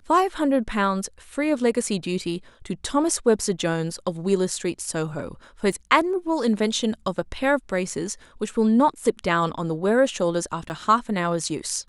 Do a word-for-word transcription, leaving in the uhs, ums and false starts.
five hundred pounds free of legacy duty to Thomas Webster Jones of Wheeler Street, Soho, for his admirable invention of a pair of braces which will not slip down on the wearer's shoulders after half an hour's use.